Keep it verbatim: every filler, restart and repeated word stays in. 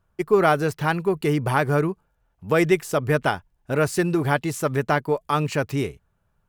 राजस्थानको केही भागहरू वैदिक सभ्यता र सिन्धु घाटी सभ्यताको अंश थिए।